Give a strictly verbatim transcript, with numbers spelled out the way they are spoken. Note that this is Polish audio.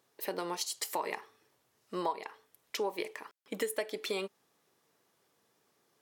Świadomość twoja, moja, człowieka. I to jest takie piękne.